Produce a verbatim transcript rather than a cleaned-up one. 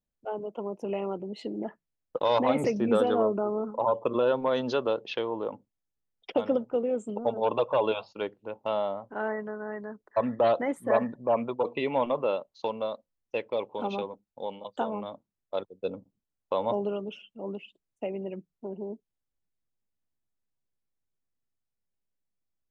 Ben de tam hatırlayamadım şimdi. Aa, Neyse hangisiydi güzel acaba? oldu ama. Hatırlayamayınca da şey oluyorum. Hani Takılıp kalıyorsun değil kafam mi? orada kalıyor sürekli. Ha. Aynen aynen. Ben, ben, Neyse ben, ben bir bakayım ona da sonra tekrar tamam konuşalım. Ondan tamam. sonra halledelim. Tamam. Olur olur olur. Sevinirim. Hı hı.